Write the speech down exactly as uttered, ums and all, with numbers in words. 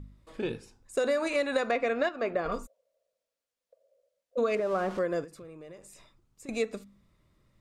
Pissed. So then we ended up back at another McDonald's. Wait in line for another twenty minutes to get the